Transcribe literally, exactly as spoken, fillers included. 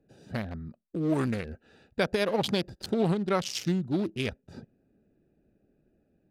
fem år nu. Detta är avsnitt tvåhundratjugoett.